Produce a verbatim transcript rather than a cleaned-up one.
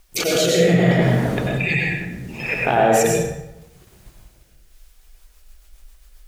Ah, c'est...